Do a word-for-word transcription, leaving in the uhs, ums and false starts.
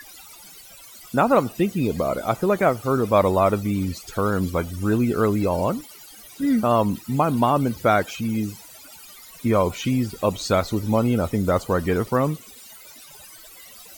Now that I'm thinking about it, I feel like I've heard about a lot of these terms like really early on. Mm. Um, my mom, in fact, she's, you know, she's obsessed with money, and I think that's where I get it from.